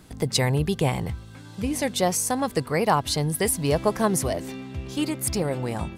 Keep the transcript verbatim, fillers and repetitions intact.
Let the journey begin. These are just some of the great options this vehicle comes with: heated steering wheel,